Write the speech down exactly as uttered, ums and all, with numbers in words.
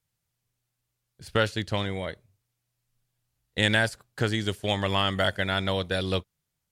especially Tony White. And that's because he's a former linebacker, and I know what that looked